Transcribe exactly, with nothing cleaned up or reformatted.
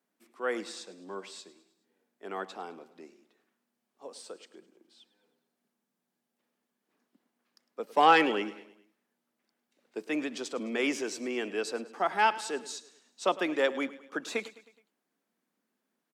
grace and mercy in our time of need. Oh, such good news. But finally, the thing that just amazes me in this, and perhaps it's something that we particularly